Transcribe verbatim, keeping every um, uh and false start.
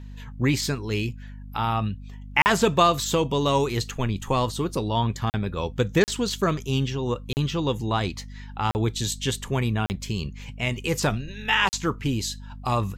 recently. Um, As Above, So Below is twenty twelve, so it's a long time ago. But this was from Angel Angel of Light, uh, which is just twenty nineteen. And it's a masterpiece of